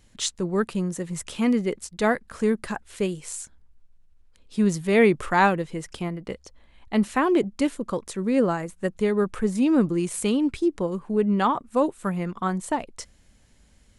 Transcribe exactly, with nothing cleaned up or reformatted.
the workings of his candidate's dark, clear-cut face. He was very proud of his candidate, and found it difficult to realize that there were presumably sane people who would not vote for him on sight.